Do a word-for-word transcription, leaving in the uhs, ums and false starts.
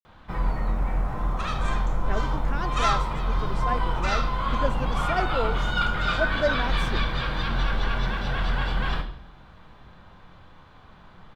Now we can contrast this with the disciples, right? Because the disciples, what do they not see?